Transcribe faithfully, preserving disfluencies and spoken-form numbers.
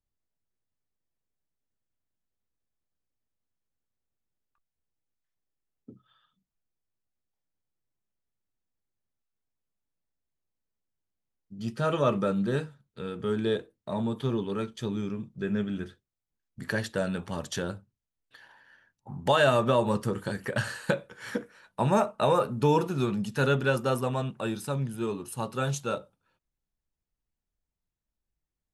Gitar var bende. Ee, böyle amatör olarak çalıyorum denebilir. Birkaç tane parça. Bayağı bir amatör kanka. Ama ama doğru dedin onu. Gitara biraz daha zaman ayırsam güzel olur. Satranç da